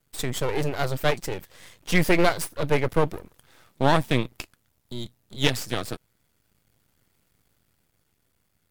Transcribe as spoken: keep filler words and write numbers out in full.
to, so it isn't as effective. Do you think that's a bigger problem? Well, I think y- yes, the answer.